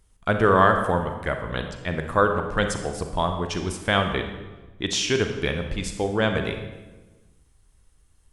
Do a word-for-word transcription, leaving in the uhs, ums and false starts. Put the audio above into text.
Under our form of government and the cardinal principles upon which it was founded, it should have been a peaceful remedy.